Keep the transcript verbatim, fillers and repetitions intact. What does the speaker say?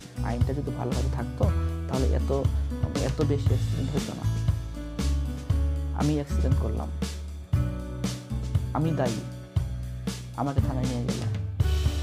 আইনটা যদি ভালোভাবে থাকতো তাহলে এত এত বেশি অ্যাক্সিডেন্ট হতো না। আমি অ্যাক্সিডেন্ট করলাম, আমি দায়ী, আমাকে থানায় নিয়ে গেলাম,